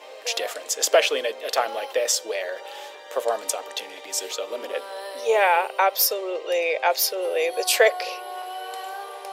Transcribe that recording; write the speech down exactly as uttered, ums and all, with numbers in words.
huge difference, especially in a, a time like this where performance opportunities are so limited. Yeah, absolutely, absolutely. The trick